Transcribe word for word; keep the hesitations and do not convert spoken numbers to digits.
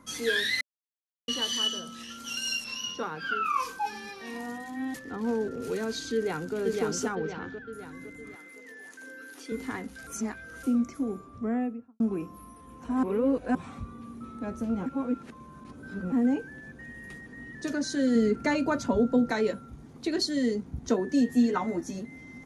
也一下它的爪子，然后我要吃两个两下午茶。Tea time. Yeah, me too. Very hungry. 它不要蒸两块。看呢，这个是雞骨草煲雞啊，这个是走地鸡老母鸡。